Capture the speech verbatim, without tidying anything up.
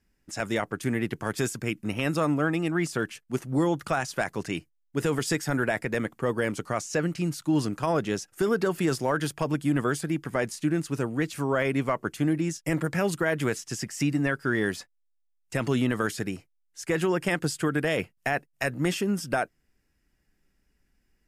Have the opportunity to participate in hands-on learning and research with world-class faculty. With over six hundred academic programs across seventeen schools and colleges, Philadelphia's largest public university provides students with a rich variety of opportunities and propels graduates to succeed in their careers. Temple University. Schedule a campus tour today at admissions dot